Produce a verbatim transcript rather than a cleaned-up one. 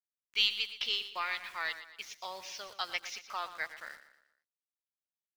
David K. Barnhart is also a lexicographer.